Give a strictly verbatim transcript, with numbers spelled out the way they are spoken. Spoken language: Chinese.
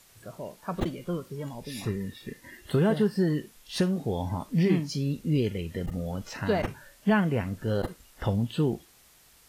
时候，他不是也都有这些毛病吗？是是，主要就是生活哈、哦、日积月累的摩擦、嗯，对，让两个同住